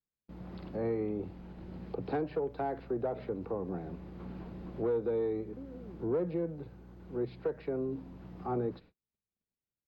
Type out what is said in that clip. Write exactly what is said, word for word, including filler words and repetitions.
a potential tax reduction program with a rigid restriction on ex